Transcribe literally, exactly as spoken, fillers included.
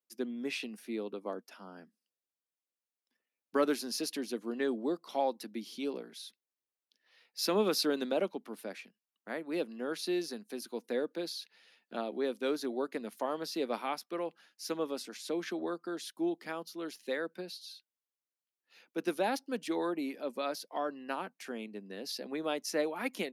the mission field of our time. Brothers and sisters of Renew, we're called to be healers. Some of us are in the medical profession, right? We have nurses and physical therapists. Uh, we have those who work in the pharmacy of a hospital. Some of us are social workers, school counselors, therapists. But the vast majority of us are not trained in this. And we might say, well, I can't